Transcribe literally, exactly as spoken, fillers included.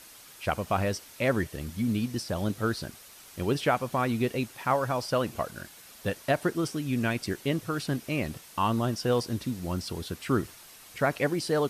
Shopify has everything you need to sell in person. And with Shopify, you get a powerhouse selling partner that effortlessly unites your in-person and online sales into one source of truth. Track every sale